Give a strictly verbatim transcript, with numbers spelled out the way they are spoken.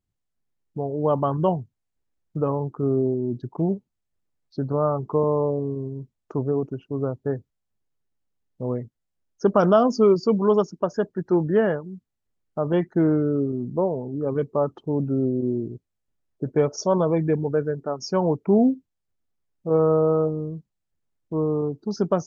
bon, ou abandon. Donc, euh, du coup, je dois encore trouver autre chose à faire. Oui. Cependant, ce, ce boulot, ça se passait plutôt bien. Avec, euh, bon, il n'y avait pas trop de, de personnes avec des mauvaises intentions autour. Euh, euh, tout se passait